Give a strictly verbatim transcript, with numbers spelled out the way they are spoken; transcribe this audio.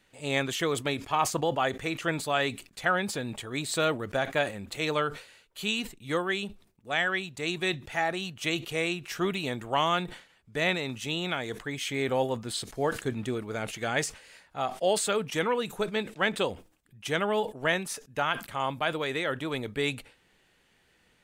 And the show is made possible by patrons like Terrence and Teresa, Rebecca and Taylor, Keith, Yuri, Larry, David, Patty, J K, Trudy and Ron, Ben and Jean. I appreciate all of the support. Couldn't do it without you guys. Uh, also, General Equipment Rental, general rents dot com. By the way, they are doing a big